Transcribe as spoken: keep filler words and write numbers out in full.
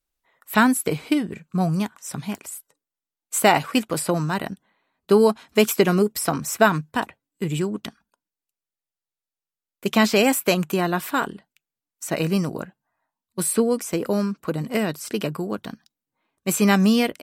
fanns det hur många som helst. Särskilt på sommaren, då växte de upp som svampar ur jorden. Det kanske är stängt i alla fall, sa Elinor och såg sig om på den ödsliga gården med sina mer